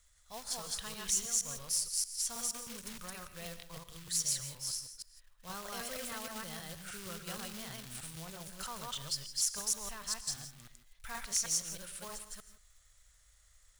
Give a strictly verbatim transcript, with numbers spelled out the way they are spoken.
Also, tiny sailboats, some of them with bright red or blue sails, while every now and then a crew of young men from one of the colleges sculled past them, practicing for the fourth